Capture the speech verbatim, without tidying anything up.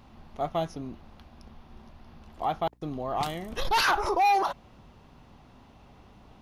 If I find some, if I find some more iron. Oh my!